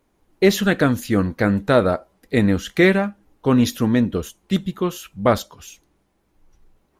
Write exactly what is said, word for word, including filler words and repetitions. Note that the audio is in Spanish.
Es una canción cantada en euskera con instrumentos típicos vascos.